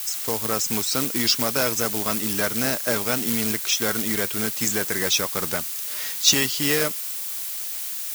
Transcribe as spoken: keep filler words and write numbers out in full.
Fogh Rasmussen uyushmada a'zo bo'lgan illarni afg'on immunitet kuchlarini uyratuvni tezlatirga chaqirdi. Chexiya